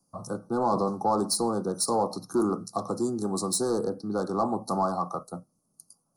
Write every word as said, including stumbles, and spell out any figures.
et nemad on koalitsioonideks avatud küll, aga tingimus on see, et midagi lammutama ei hakata.